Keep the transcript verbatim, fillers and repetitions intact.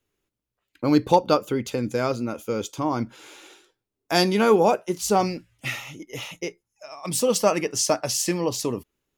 when we popped up through ten thousand that first time. And you know what? It's um, it, I'm sort of starting to get the, a similar sort of